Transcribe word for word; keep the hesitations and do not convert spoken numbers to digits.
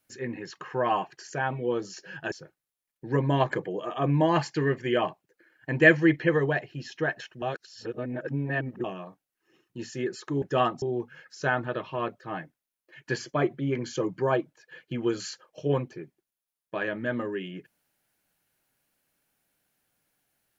in his craft. Sam was a, remarkable, a, a master of the art, and every pirouette he stretched was an exemplar. You see, at school dance, Sam had a hard time. Despite being so bright, he was haunted by a memory